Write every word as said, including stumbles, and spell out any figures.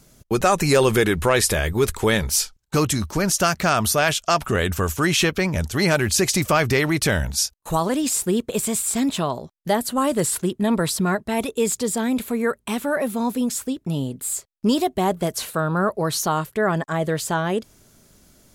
without the elevated price tag with Quince. Go to quince.com slash upgrade for free shipping and three sixty-five day returns. Quality sleep is essential. That's why the Sleep Number Smart Bed is designed for your ever-evolving sleep needs. Need a bed that's firmer or softer on either side?